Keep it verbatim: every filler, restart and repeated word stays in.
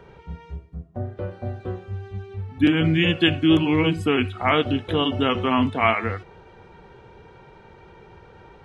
You need to do research how to kill the vampire.